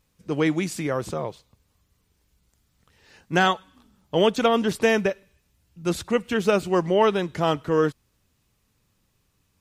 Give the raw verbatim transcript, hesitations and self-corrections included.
the way we see ourselves. Now, I want you to understand that the scripture says we're more than conquerors.